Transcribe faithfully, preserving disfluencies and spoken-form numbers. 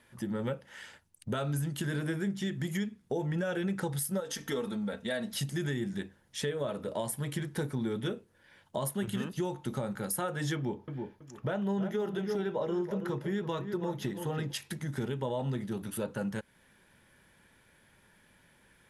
diyeyim hemen. Ben bizimkilere dedim ki bir gün o minarenin kapısını açık gördüm ben. Yani kilitli değildi. Şey vardı, asma kilit takılıyordu. Asma Hı hı. kilit yoktu kanka. Sadece bu. Ben de onu gördüm, şöyle bir araladım kapıyı, baktım okey. Sonra çıktık yukarı. Babamla gidiyorduk zaten.